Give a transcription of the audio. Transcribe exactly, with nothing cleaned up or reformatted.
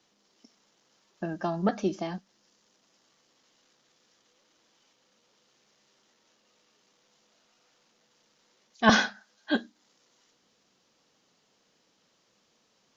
Ừ, còn Bích thì sao?